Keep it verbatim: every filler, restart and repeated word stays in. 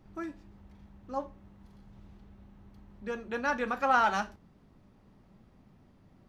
เฮ้ยแล้วเดือนเดือนหน้าเดือนมกรานะ